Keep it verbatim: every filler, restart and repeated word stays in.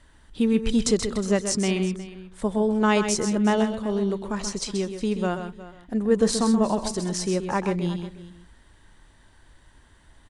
He repeated Cosette's name for whole nights in the melancholy loquacity of fever, and with the sombre obstinacy of agony.